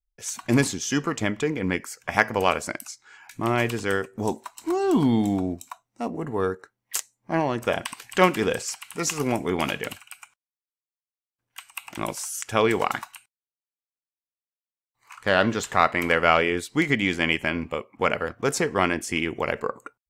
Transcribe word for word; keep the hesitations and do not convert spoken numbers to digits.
And this is super tempting and makes a heck of a lot of sense. My dessert, well, ooh, that would work. I don't like that. Don't do this. This isn't what we want to do. And I'll tell you why. Okay, I'm just copying their values. We could use anything, but whatever. Let's hit run and see what I broke.